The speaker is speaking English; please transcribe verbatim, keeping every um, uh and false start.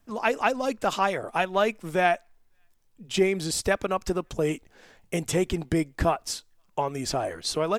I, I like the hire. I like that James is stepping up to the plate and taking big cuts on these hires. So I like